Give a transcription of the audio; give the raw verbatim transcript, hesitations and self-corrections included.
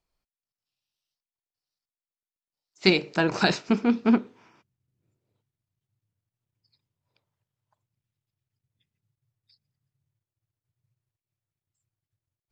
Sí, tal cual.